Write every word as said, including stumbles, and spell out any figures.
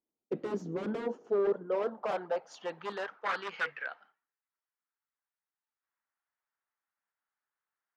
It is one of four non-convex regular polyhedra.